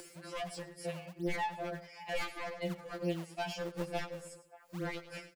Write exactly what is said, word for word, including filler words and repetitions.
No certain never, ever important special events, like